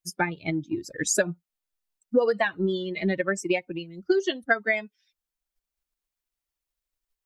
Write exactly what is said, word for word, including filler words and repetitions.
by end users. So what would that mean in a diversity, equity, and inclusion program?